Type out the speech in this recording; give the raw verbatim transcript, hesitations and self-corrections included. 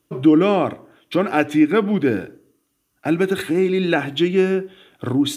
دلار، چون عتیقه بوده. البته خیلی لهجه روسی